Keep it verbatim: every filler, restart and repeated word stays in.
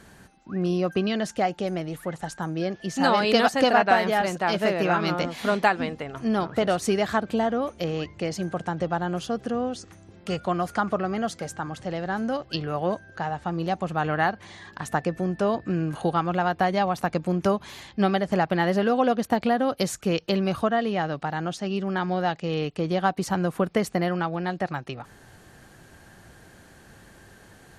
Mi opinión es que hay que medir fuerzas también y saber no, y qué, no se qué trata batallas, de enfrentarse, efectivamente, no, frontalmente no. No, no pero sí dejar claro eh, que es importante para nosotros que conozcan por lo menos que estamos celebrando y luego cada familia pues valorar hasta qué punto mmm, jugamos la batalla o hasta qué punto no merece la pena. Desde luego lo que está claro es que el mejor aliado para no seguir una moda que, que llega pisando fuerte es tener una buena alternativa.